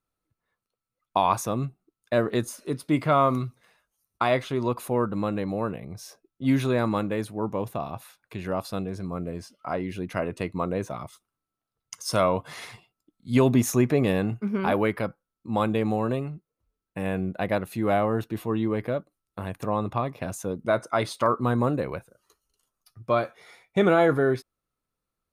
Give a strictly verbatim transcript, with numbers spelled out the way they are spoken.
awesome. Ev it's it's become I actually look forward to Monday mornings. Usually on Mondays, we're both off because you're off Sundays and Mondays. I usually try to take Mondays off. So you'll be sleeping in. Mhm. I wake up Monday morning and I got a few hours before you wake up. I throw on the podcast. So that's I start my Monday with it. But him and I are very